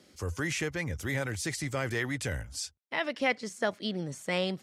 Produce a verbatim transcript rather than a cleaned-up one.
for free shipping and three sixty-five day returns. Ever catch yourself eating the same